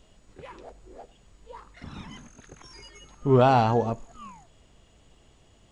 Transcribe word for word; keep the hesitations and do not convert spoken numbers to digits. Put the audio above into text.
Wow, hold up.